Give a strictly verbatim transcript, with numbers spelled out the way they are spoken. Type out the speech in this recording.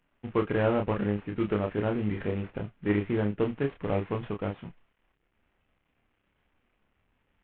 Fue creada por el Instituto Nacional Indigenista, dirigida entonces por Alfonso Caso.